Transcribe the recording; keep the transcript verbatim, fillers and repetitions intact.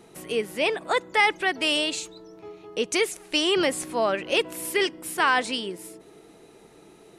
is in Uttar Pradesh. It is famous for its silk sarees.